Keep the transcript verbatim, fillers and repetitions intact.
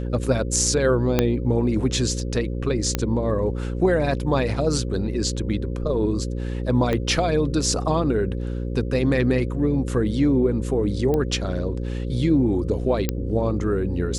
of that ceremony which is to take place tomorrow, whereat my husband is to be deposed, and my child dishonored, that they may make room for you and for your child, you, the white wanderer in your